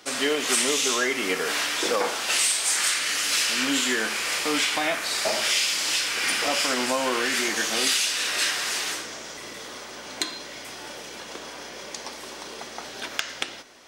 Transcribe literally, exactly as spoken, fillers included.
What you do is remove the radiator. So remove your hose clamps, upper and lower radiator hose.